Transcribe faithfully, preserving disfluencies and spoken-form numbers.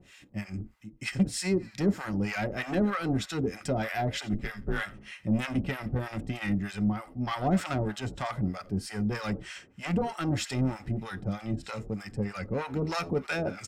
and see it differently. I, I never understood it until I actually became a parent, and then became a parent of teenagers. And my, my wife and I were just talking about this the other day. Like, you don't understand when people are telling you stuff when they tell you, like, oh, good luck with that.